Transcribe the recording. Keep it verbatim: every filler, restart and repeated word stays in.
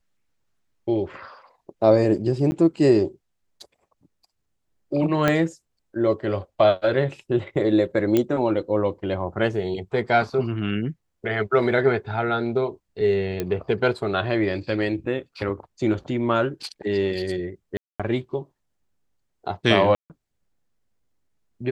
Uf, a ver, yo siento que uno es lo que los padres le, le permiten o, le- o lo que les ofrecen. En este caso, Ujú. por ejemplo, mira que me estás hablando eh, de este personaje, evidentemente, creo que si no estoy mal, eh, era rico hasta Sí, ahora. Yo